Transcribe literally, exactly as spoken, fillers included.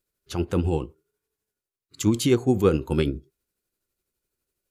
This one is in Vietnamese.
trong tâm hồn. Chú chia khu vườn của mình.